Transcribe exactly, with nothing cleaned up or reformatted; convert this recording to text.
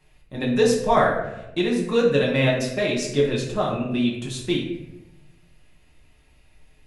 And in this part, it is good that a man's face give his tongue leave to speak.